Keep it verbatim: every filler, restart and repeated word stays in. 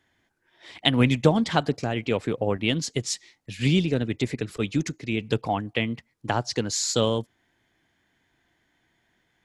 And when you don't have the clarity of your audience, it's really going to be difficult for you to create the content that's going to serve